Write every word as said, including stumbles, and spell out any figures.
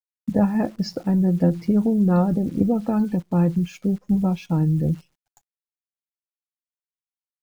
Daher ist eine Datierung nahe dem Übergang der beiden Stufen wahrscheinlich.